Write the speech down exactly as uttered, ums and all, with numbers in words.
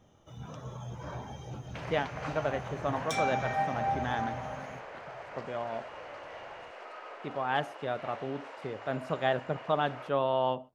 Sì, anche perché ci sono proprio dei personaggi meme. Proprio tipo Eschia tra tutti. Penso che è il personaggio